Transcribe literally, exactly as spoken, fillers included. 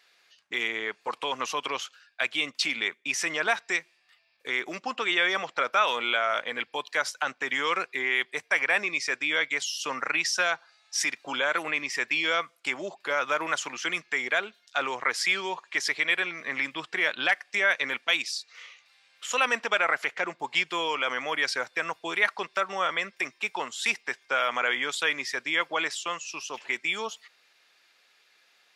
eh, por todos nosotros aquí en Chile. Y señalaste eh, un punto que ya habíamos tratado en, la, en el podcast anterior, eh, esta gran iniciativa que es Sonrisa Circular, una iniciativa que busca dar una solución integral a los residuos que se generan en la industria láctea en el país. Solamente para refrescar un poquito la memoria, Sebastián, ¿nos podrías contar nuevamente en qué consiste esta maravillosa iniciativa? ¿Cuáles son sus objetivos?